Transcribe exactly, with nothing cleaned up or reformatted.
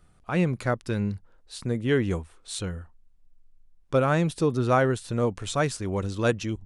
I am Captain Snegiryov, sir. But I am still desirous to know precisely what has led you